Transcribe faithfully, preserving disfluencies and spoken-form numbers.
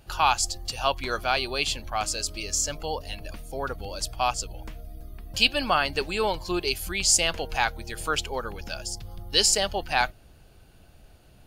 cost to help your evaluation process be as simple and affordable as possible. Keep in mind that we will include a free sample pack with your first order with us. This sample pack